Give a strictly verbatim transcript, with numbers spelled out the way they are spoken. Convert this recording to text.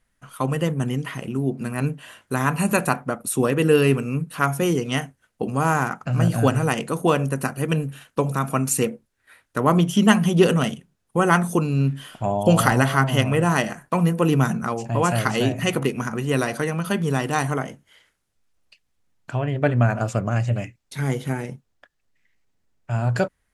เขาไม่ได้มาเน้นถ่ายรูปดังนั้นร้านถ้าจะจัดแบบสวยไปเลยเหมือนคาเฟ่อย่างเงี้ยผมว่าอ่าไม่คอ่าวรเท่าไหร่ก็ควรจะจัดให้มันตรงตามคอนเซปต์แต่ว่ามีที่นั่งให้เยอะหน่อยเพราะว่าร้านคุณอ๋อคงขายราคาแพงไม่ได้อะต้องเน้นปริมาณเอาเพใช่ราะว่าขายใช่ใช่ให้กับเด็กมหาวิทยาลัยเขายังไม่ค่อยมีรายได้เท่าไหร่เขาเน้นปริมาณเอาส่วนมากใช่ไหมใช่ใช่อ่าก็